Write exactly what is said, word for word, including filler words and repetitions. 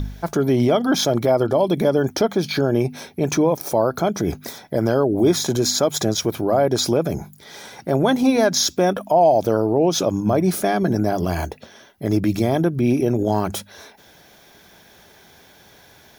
After the younger son gathered all together and took his journey into a far country, and there wasted his substance with riotous living. And when he had spent all, there arose a mighty famine in that land, and he began to be in want.